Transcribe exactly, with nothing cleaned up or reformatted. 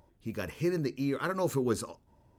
He got hit in the ear. I don't know if it was